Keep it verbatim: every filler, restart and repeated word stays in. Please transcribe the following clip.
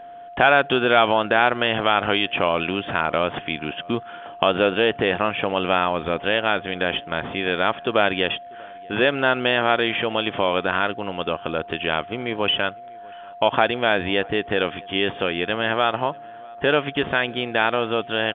تردد روان در محورهای چهارلوز، هراس، فیروزکوه، آزادراه تهران شمال و آزادراه قزوین دشت مسیر رفت و برگشت. ضمناً محورهای شمالی فاقد هر گونه مداخلات جوی می باشند. آخرین وضعیت ترافیکی سایر محورها: ترافیک سنگین در آزادراه